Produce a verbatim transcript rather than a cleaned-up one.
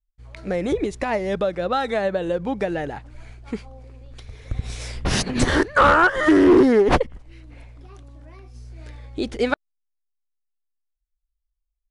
My name is Kaya Baga Baga Bugalala. It